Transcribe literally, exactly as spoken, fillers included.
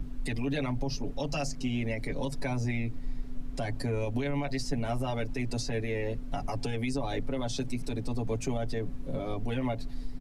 keď ľudia nám pošlú otázky, nejaké odkazy, tak uh, budeme mať ešte na záver tejto série, a, a to je výzva aj pre vás všetkých, ktorí toto počúvate, uh, budeme mať